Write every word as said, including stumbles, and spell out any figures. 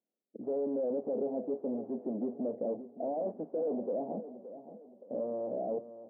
زي ان مثلا ريحه لسه ما نزلتش لجسمك او انا عرفت السبب بصراحه، او